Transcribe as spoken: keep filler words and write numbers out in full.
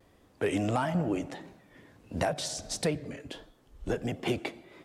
But in line with that statement, let me pick